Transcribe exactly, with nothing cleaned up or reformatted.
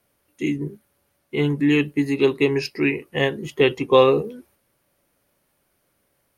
These include physical chemistry and statistical